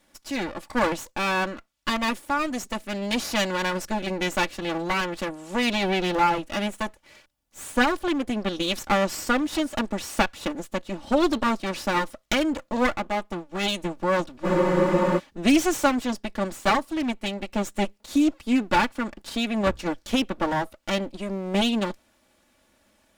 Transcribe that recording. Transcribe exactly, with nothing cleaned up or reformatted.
two, of course. Um, and I found this definition when I was Googling this actually online, which I really, really liked. And it's that self-limiting beliefs are assumptions and perceptions that you hold about yourself and or about the way the world works. These assumptions become self-limiting because they keep you back from achieving what you're capable of, and you may not